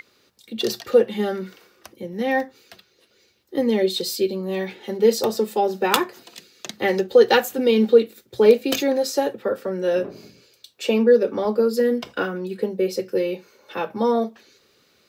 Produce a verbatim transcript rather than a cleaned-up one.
You could just put him in there, and there he's just seating there. And this also falls back, and the play, that's the main play, play feature in this set, apart from the chamber that Maul goes in. Um, you can basically have Maul